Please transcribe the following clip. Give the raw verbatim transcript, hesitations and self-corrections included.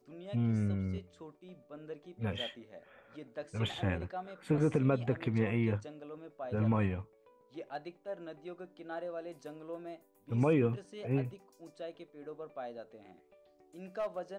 दुनिया की सबसे امم छोटी बंदर की ماشي. प्रजाति है। ये दक्षिण مشيها لك. अमेरिका में صيغة पश्चिमी المادة अमेज़न के الكيميائية जंगलों में पाई जाती है। للمية. ये अधिकतर नदियों के किनारे वाले जंगलों में बीस المية मीटर से ايه अधिक ऊंचाई के पेड़ों पर पाए जाते हैं। इनका वजन